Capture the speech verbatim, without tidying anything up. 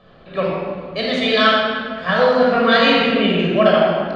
என்ன செய்யலாம்? கதவு கட்டுற மாதிரி திரும்பி போடலாம்.